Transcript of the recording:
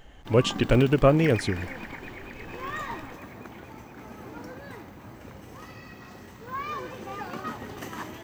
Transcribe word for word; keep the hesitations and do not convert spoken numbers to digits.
Much depended upon the answer.